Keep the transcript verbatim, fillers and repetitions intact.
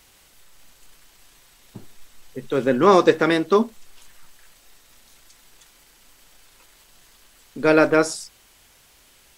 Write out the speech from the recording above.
Esto es del Nuevo Testamento. Gálatas